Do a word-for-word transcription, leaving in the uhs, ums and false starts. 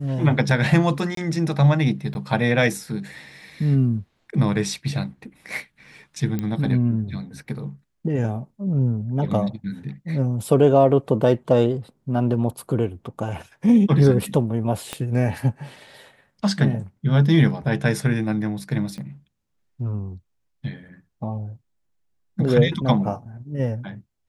うん。なんかじゃがいもと人参と玉ねぎっていうとカレーライスうん。のレシピじゃんって自分の中うでは思っちゃうん。んですけど、いや、うん。なんか、日本人なんで。うん、それがあると大体何でも作れるとかいうそうですよね。人もいますしね。確かにね。言われてみれば大体それで何でも作れますよね。うん。えーはい。なんかカレーで、とかも、なんか、ね、はい。